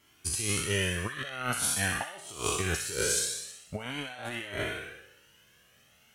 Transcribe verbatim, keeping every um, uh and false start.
team in rebounds and also in assists when he was at the end.